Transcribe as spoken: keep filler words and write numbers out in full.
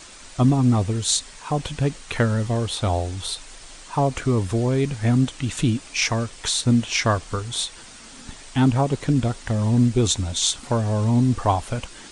Among others, how to take care of ourselves, how to avoid and defeat sharks and sharpers, and how to conduct our own business for our own profit